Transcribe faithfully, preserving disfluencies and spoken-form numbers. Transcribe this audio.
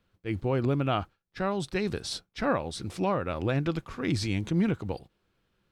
Big Boy Limina, Charles Davis. Charles in Florida, land of the crazy and communicable.